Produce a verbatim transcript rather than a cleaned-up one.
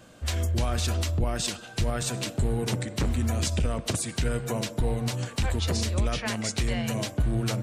Washa, washa, washa kikoro, kitungi na strap, usitoe kwa mkono. Niko kwenye club na madem na wakula.